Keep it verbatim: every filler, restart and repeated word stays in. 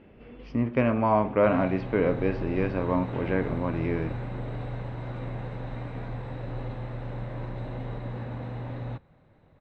Significant amount of grants are displayed based on the years of one project over the year.